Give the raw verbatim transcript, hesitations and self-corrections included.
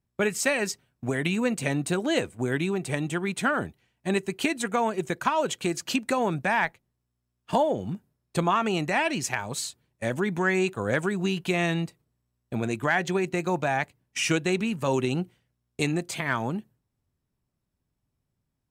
But it says, where do you intend to live? Where do you intend to return? And if the kids are going, if the college kids keep going back home to mommy and daddy's house every break or every weekend, and when they graduate, they go back, should they be voting in the town